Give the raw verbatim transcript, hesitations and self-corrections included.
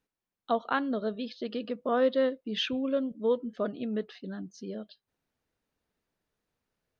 Auch andere wichtige Gebäude wie Schulen wurden von ihm mitfinanziert.